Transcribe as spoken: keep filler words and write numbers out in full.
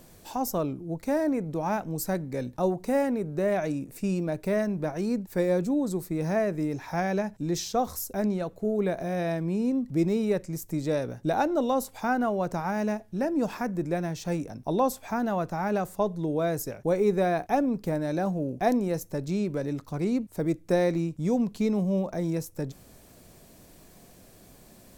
حصل وكان الدعاء مسجل أو كان الداعي في مكان بعيد، فيجوز في هذه الحالة للشخص أن يقول آمين بنية الاستجابة، لأن الله سبحانه وتعالى لم يحدد لنا شيئا. الله سبحانه وتعالى فضل واسع، وإذا أمكن له أن يستجيب للقريب فبالتالي يمكنه أن يستجيب.